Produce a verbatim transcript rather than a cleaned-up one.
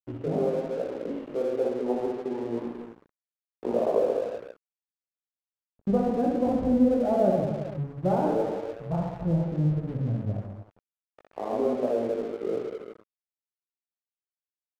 Über die ganze Woche trainieren und arbeiten. Was? Was trainiert man da? Arme, Beine,